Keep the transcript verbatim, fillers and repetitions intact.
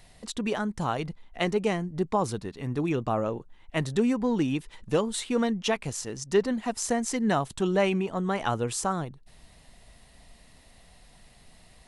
It's to be untied and again deposited in the wheelbarrow. And do you believe those human jackasses didn't have sense enough to lay me on my other side?